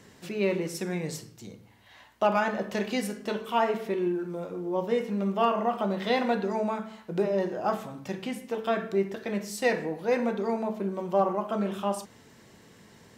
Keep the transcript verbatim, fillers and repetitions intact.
فيها ل سبعمئة وستين. طبعا التركيز التلقائي في وضعية المنظار الرقمي غير مدعومة عفوا التركيز التلقائي بتقنية السيرفو غير مدعومة في المنظار الرقمي الخاص